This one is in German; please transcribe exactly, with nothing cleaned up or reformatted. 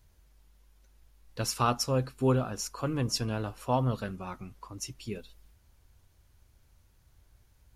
Das Fahrzeug wurde als konventioneller Formelrennwagen konzipiert.